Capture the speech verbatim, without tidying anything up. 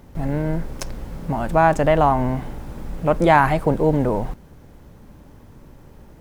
งั้นหมอว่าจะได้ลองลดยาให้คุณอุ้มดู